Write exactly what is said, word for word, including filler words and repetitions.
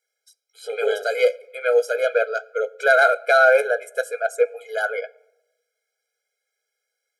Y me gustaría, y me gustaría verla, pero claro, cada vez la lista se me hace muy larga.